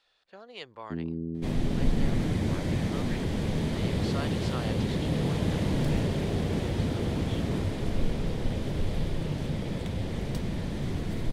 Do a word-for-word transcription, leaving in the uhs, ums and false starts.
Johnny and Barney. They exciting scientists